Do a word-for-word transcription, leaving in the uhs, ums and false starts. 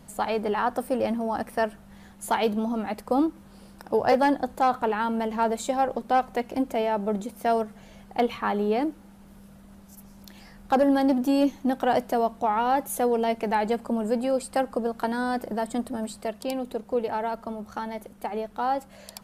الصعيد العاطفي لأن هو أكثر صعيد مهم عندكم، وأيضا الطاقة العامة لهذا الشهر وطاقتك أنت يا برج الثور الحالية. قبل ما نبدي نقرأ التوقعات، سووا لايك إذا عجبكم الفيديو، واشتركوا بالقناة إذا كنتم مشتركين، وتركوا لي آراءكم بخانة التعليقات،